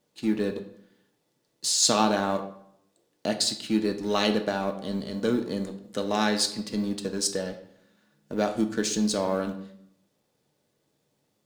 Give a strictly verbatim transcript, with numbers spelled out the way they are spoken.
sought out, executed, lied about, and, and, those, and the lies continue to this day about who Christians are. And